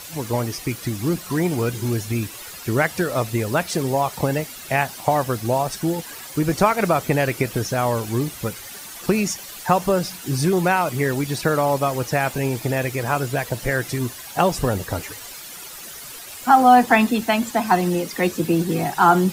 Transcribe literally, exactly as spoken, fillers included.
We're going to speak to Ruth Greenwood, who is the director of the Election Law Clinic at Harvard Law School. We've been talking about Connecticut this hour, Ruth, but please help us zoom out here. We just heard all about what's happening in Connecticut. How does that compare to elsewhere in the country? Hello, Frankie. Thanks for having me. It's great to be here. Um,